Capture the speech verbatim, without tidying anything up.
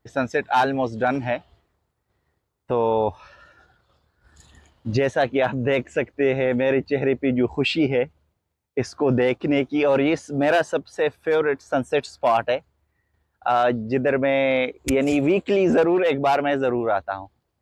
Sunset almost done है। तो जैसा कि आप देख सकते हैं मेरे चेहरे पे जो खुशी है इसको देखने की, और ये मेरा सबसे फेवरेट सनसेट स्पॉट है जिधर मैं यानी वीकली ज़रूर एक बार मैं ज़रूर आता हूँ।